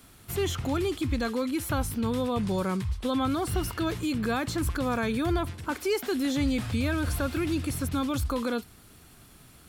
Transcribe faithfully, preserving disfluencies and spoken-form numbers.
Школьники, педагоги Соснового Бора, Ломоносовского и Гатчинского районов, активисты движения первых, сотрудники Сосноборского городского